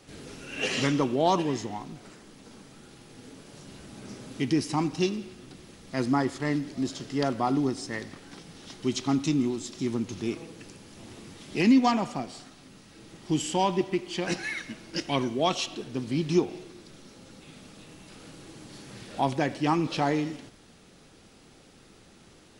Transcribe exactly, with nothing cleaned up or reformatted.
when the war was on, it is something, as my friend Mister T R Balu has said, which continues even today. Any one of us who saw the picture or watched the video of that young child